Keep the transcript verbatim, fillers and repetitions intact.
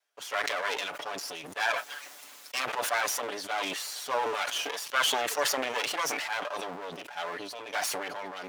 strikeout rate in a points league. That amplifies somebody's value so much, especially for somebody that he doesn't have otherworldly power. He's only got three home runs.